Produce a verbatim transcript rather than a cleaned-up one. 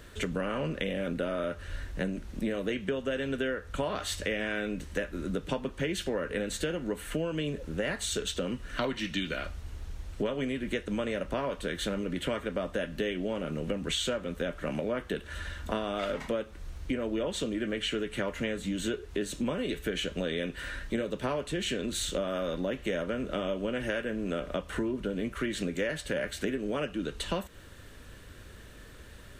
Mister Brown, and uh, and you know they build that into their cost, and that the public pays for it. And instead of reforming that system, how would you do that? Well, we need to get the money out of politics, and I'm going to be talking about that day one on November seventh after I'm elected. Uh, but you know, we also need to make sure that Caltrans uses its money efficiently. And, you know, the politicians, uh, like Gavin, uh, went ahead and uh, approved an increase in the gas tax. They didn't want to do the tough